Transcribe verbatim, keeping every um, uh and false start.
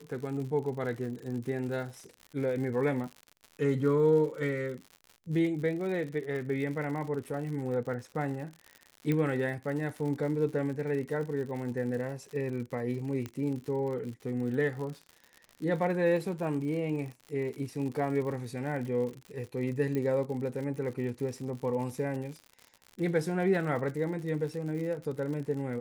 te cuento un poco para que entiendas lo, mi problema. Eh, yo eh, vi, vengo de, eh, viví en Panamá por ocho años, me mudé para España. Y bueno, ya en España fue un cambio totalmente radical porque como entenderás, el país es muy distinto, estoy muy lejos. Y aparte de eso también eh, hice un cambio profesional. Yo estoy desligado completamente de lo que yo estuve haciendo por once años. Y empecé una vida nueva, prácticamente yo empecé una vida totalmente nueva.